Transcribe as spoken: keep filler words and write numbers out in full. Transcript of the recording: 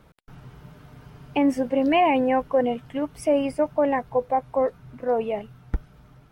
En su primer año con el club se hizo con la Copa Kor Royal.